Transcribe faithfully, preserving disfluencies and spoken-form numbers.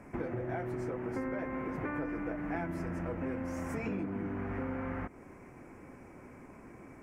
The absence of respect is because of the absence of them seeing you